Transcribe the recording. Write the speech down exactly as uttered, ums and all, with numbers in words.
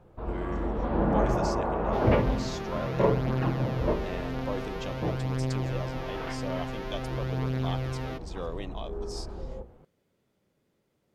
who both are second in Australia, and both have jumped up towards two thousand metres. So I think that's probably where the market's going to zero in. I was